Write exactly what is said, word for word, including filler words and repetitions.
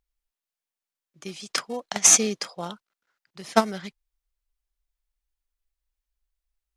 Des vitraux assez étroits, de forme rectangulaire.